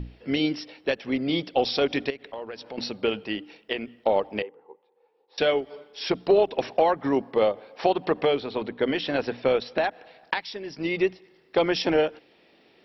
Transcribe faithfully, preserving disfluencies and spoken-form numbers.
means that we need also to take our responsibility in our neighborhood. So support of our group uh, for the proposals of the Commission as a first step. Action is needed, Commissioner.